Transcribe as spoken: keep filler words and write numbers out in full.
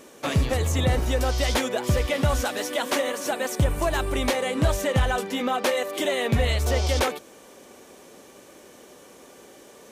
El silencio no te ayuda, sé que no sabes qué hacer. Sabes que fue la primera y no será la última vez. Créeme, sé que no